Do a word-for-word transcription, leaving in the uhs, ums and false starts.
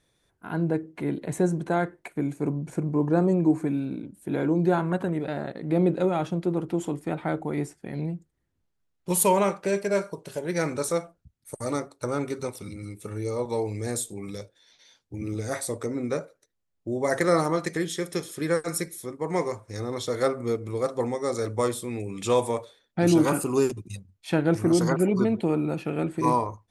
عندك الاساس بتاعك في ال- في ال- في البروجرامينج وفي ال- في العلوم دي عامه يبقى جامد قوي عشان تقدر توصل فيها لحاجه كويسه، فاهمني؟ بص، هو انا كده كده كنت خريج هندسه، فانا تمام جدا في ال- في الرياضه والماس وال- والاحصاء وكم من ده. وبعد كده انا عملت كارير شيفت في فريلانسنج في البرمجه، يعني انا شغال ب- بلغات برمجه زي البايثون والجافا، حلو. وشغال ش- في الويب يعني. شغال في انا الويب شغال في الويب. ديفلوبمنت ولا شغال في ايه؟ اه